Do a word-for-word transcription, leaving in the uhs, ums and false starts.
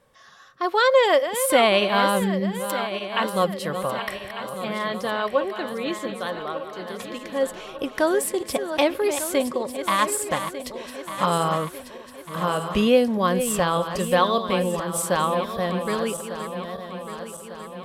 I want to say, um, say I loved your book, and uh, one of the reasons I loved it is because it goes into every single aspect of uh, being oneself, developing oneself, and really